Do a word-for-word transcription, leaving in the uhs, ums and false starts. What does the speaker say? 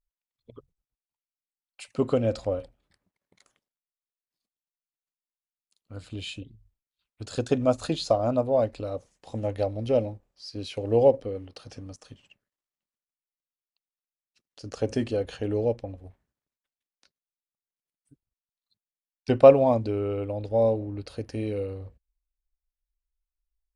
Tu peux connaître, ouais. Réfléchis. Le traité de Maastricht, ça n'a rien à voir avec la Première Guerre mondiale, hein. C'est sur l'Europe, euh, le traité de Maastricht. C'est le traité qui a créé l'Europe, en gros. T'es pas loin de l'endroit où le traité... euh,